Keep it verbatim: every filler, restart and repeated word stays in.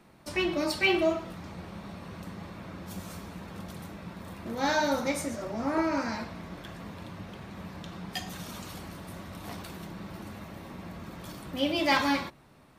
Sprinkle, sprinkle. Whoa, this is a lot. Maybe that one.